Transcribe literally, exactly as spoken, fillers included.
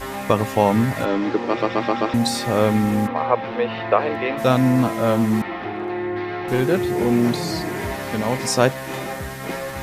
Form ähm, gebracht und ähm, habe mich dahingehend dann ähm, gebildet und genau die Zeit